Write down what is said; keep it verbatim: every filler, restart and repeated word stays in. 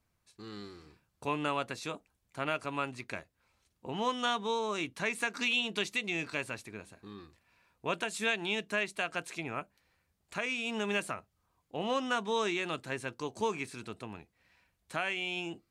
うん、こんな私を田中卍会おもんなボーイ対策委員として入会させてください、うん、私は入隊した暁には隊員の皆さんおもんなボーイへの対策を講義するとともに隊員